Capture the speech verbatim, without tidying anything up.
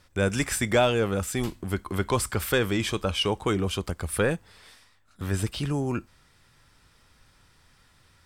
להדליק סיגריה ולשים, ו- וכוס קפה, והיא שותה שוקו, היא לא שותה קפה, וזה כאילו...